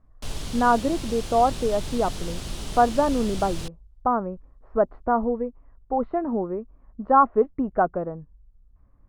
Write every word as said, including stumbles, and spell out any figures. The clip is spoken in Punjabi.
ਨਾਗਰਿਕ ਦੇ ਤੌਰ 'ਤੇ ਅਸੀਂ ਆਪਣੇ ਫਰਜ਼ਾਂ ਨੂੰ ਨਿਭਾਈਏ, ਭਾਵੇਂ ਸਵੱਛਤਾ ਹੋਵੇ, ਪੋਸ਼ਣ ਹੋਵੇ ਜਾਂ ਫਿਰ ਟੀਕਾਕਰਨ।